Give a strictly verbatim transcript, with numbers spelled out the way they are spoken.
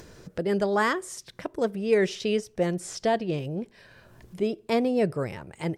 But in the last couple of years, she's been studying the Enneagram and